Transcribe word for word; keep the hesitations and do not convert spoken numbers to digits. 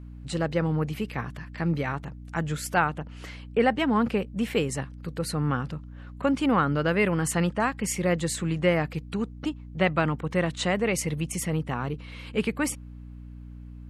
Ce l'abbiamo modificata, cambiata, aggiustata e l'abbiamo anche difesa, tutto sommato, continuando ad avere una sanità che si regge sull'idea che tutti debbano poter accedere ai servizi sanitari e che questi